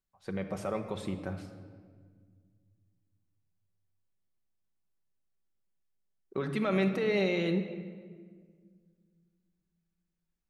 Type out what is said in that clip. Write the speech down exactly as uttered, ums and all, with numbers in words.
Se me pasaron cositas. Últimamente,